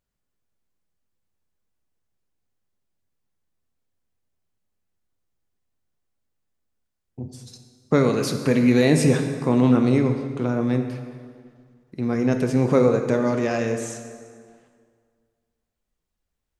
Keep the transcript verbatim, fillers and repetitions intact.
Juego de supervivencia con un amigo, claramente. Imagínate si un juego de terror ya es...